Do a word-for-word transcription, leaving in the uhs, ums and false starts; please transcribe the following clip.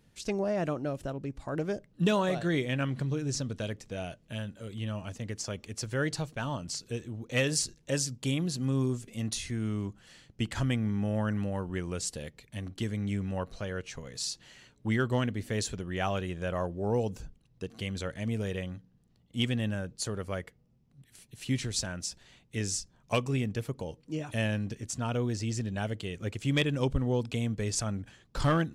interesting way. I don't know if that'll be part of it. No, but I agree. And I'm completely sympathetic to that. And, uh, you know, I think it's like, it's a very tough balance. It, as, as games move into becoming more and more realistic and giving you more player choice, we are going to be faced with the reality that our world that games are emulating, even in a sort of like f- future sense, is ugly and difficult. Yeah. And it's not always easy to navigate. Like if you made an open world game based on current